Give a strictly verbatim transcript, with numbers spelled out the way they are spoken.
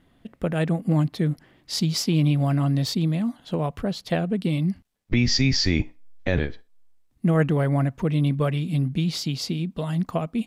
but I don't want to C C anyone on this email, so I'll press Tab again. B C C, edit. Nor do I want to put anybody in B C C, blind copy.